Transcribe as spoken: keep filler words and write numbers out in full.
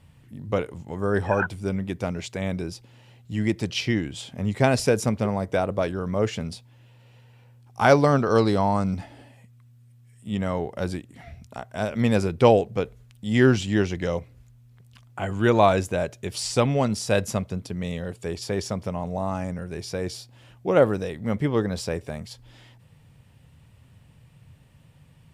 but very hard to then get to understand is you get to choose. And you kind of said something like that about your emotions. I learned early on, you know, as a, I mean, as an adult, but years, years ago, I realized that if someone said something to me, or if they say something online, or they say whatever they, you know, people are going to say things.